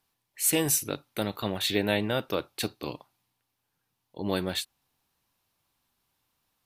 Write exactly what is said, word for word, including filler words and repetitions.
センスだったのかもしれないなとはちょっと思いました。